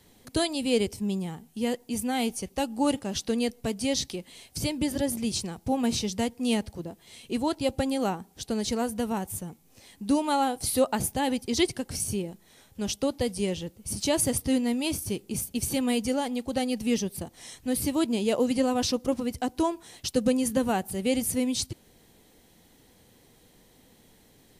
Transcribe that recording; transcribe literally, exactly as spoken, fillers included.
Кто не верит в меня? Я, и знаете, так горько, что нет поддержки, всем безразлично, помощи ждать неоткуда. И вот я поняла, что начала сдаваться. Думала все оставить и жить как все, но что-то держит. Сейчас я стою на месте, и, и все мои дела никуда не движутся. Но сегодня я увидела вашу проповедь о том, чтобы не сдаваться, верить в свои мечты.